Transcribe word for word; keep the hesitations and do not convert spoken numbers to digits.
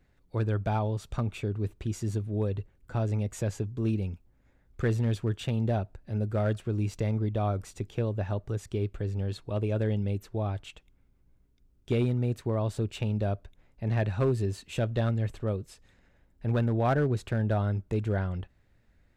or their bowels punctured with pieces of wood, causing excessive bleeding. Prisoners were chained up, and the guards released angry dogs to kill the helpless gay prisoners while the other inmates watched. Gay inmates were also chained up and had hoses shoved down their throats, and when the water was turned on, they drowned.